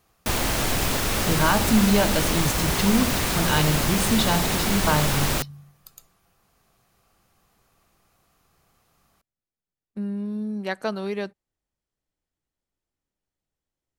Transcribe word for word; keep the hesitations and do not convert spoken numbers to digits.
Beraten wir das Institut von einem wissenschaftlichen Beirat. 음, 약간 오히려